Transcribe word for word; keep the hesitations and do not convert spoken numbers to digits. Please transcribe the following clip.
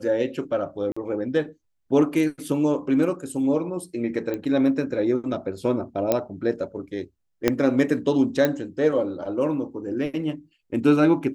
ya hecho para poderlo revender. Porque son, primero que son hornos en el que tranquilamente entraría una persona parada completa, porque entran, meten todo un chancho entero al, al horno con de leña. Entonces algo que